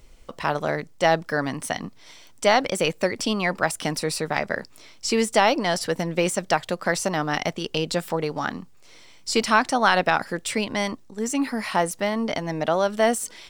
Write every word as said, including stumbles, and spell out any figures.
paddler Deb Germanson. Deb is a thirteen-year breast cancer survivor. She was diagnosed with invasive ductal carcinoma at the age of forty-one. She talked a lot about her treatment, losing her husband in the middle of this,